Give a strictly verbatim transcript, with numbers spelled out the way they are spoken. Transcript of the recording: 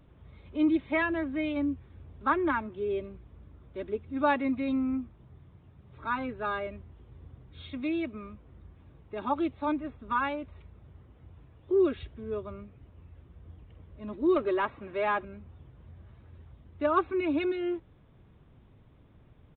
In die Ferne sehen, wandern gehen, der Blick über den Dingen, frei sein, schweben, der Horizont ist weit, Ruhe spüren, in Ruhe gelassen werden, der offene Himmel